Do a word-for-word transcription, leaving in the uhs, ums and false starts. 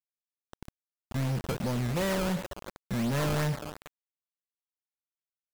I'm going to put one there, and there,